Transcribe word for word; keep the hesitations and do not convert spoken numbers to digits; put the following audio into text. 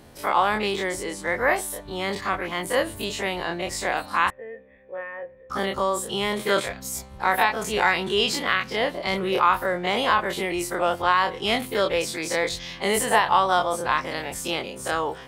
for all our majors is rigorous and comprehensive, featuring a mixture of classes, labs, clinicals, and field trips. Our faculty are engaged and active, and we offer many opportunities for both lab and field-based research, and this is at all levels of academic standing. So